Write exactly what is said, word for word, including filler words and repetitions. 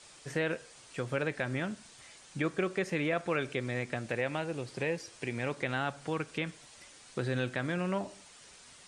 ser chofer de camión. Yo creo que sería por el que me decantaría más de los tres. Primero que nada porque pues en el camión uno